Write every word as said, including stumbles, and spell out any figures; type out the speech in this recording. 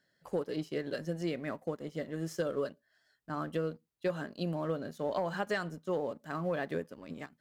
扩的一些人，甚至也没有扩的一些人，就是社论，然后就就很阴谋论的说，哦，他这样子做，台湾未来就会怎么样。